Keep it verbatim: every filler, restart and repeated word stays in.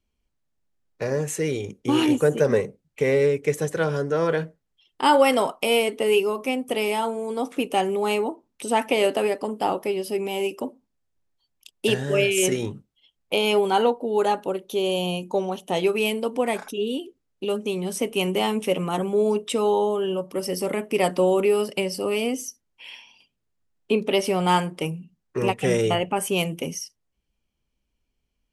Ah, sí. Y, y Ay, sí. cuéntame, ¿qué, qué estás trabajando ahora? Ah, bueno, eh, te digo que entré a un hospital nuevo. Tú sabes que yo te había contado que yo soy médico. Y Ah, pues sí. eh, una locura porque como está lloviendo por aquí, los niños se tienden a enfermar mucho, los procesos respiratorios, eso es impresionante, la Ok. cantidad de pacientes.